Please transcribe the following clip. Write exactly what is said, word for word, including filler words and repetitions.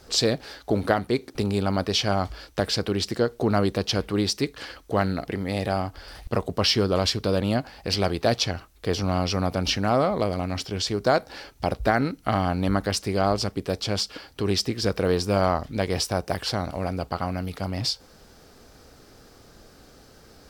ser que un càmping tingui la mateixa taxa turística que un habitatge turístic, quan la primera preocupació de la ciutadania és l'habitatge, que és una zona tensionada, la de la nostra ciutat. Per tant, eh, anem a castigar els habitatges turístics a través d'aquesta taxa. Hauran de pagar una mica més.